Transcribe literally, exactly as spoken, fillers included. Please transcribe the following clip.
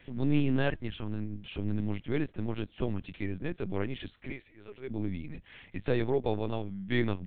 вони інертні, що вони, що вони не можуть вилізти, може в цьому тільки різниця, бо раніше скрізь і завжди були війни. І ця Європа, вона в війнах